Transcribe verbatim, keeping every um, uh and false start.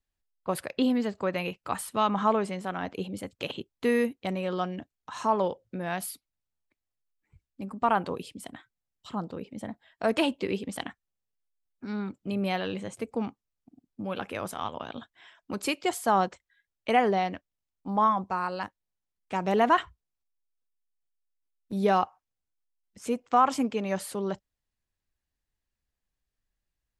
koska ihmiset kuitenkin kasvaa. Mä haluaisin sanoa, että ihmiset kehittyy ja niillä on halu myös niin kuin parantua ihmisenä. Parantua ihmisenä. Öö, kehittyy ihmisenä. Mm, niin mielellisesti kuin muillakin osa-alueilla. Mutta sitten jos sä oot edelleen maan päällä kävelevä, ja sitten varsinkin jos sulle